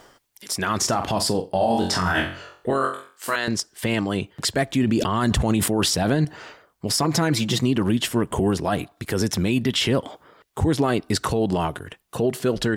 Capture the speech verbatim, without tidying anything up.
It's nonstop hustle all the time. Work, friends, family, expect you to be on twenty-four seven. Well, sometimes you just need to reach for a Coors Light because it's made to chill. Coors Light is cold lagered, cold filtered,